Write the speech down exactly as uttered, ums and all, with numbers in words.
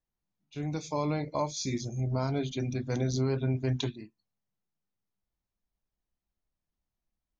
During the following off-season, he managed in the Venezuelan Winter League.